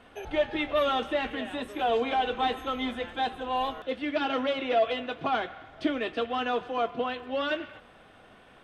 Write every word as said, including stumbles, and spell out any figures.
Good people of San Francisco, we are the Bicycle Music Festival. If you got a radio in the park, tune it to one oh four point one.